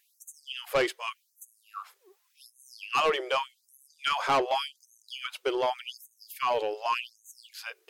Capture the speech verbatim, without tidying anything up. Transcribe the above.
you know, Facebook. I don't even know know how long you know, it's been long. You followed a lot that